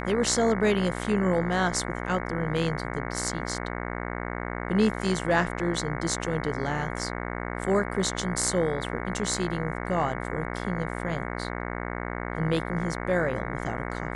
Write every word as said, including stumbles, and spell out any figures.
They were celebrating a funeral mass without the remains of the deceased. Beneath these rafters and disjointed laths, four Christian souls were interceding with God for a king of France and making his burial without a coffin.